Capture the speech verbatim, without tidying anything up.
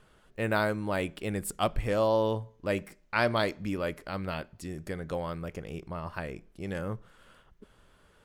and I'm like, and it's uphill, like I might be like, I'm not going to go on like an eight mile hike, you know?